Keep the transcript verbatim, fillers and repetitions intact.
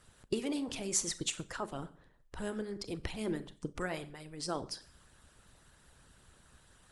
Even in cases which recover, permanent impairment of the brain may result.